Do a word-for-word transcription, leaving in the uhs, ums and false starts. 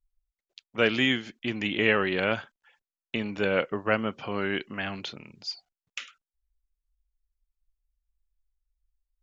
They live in the area in the Ramapo Mountains.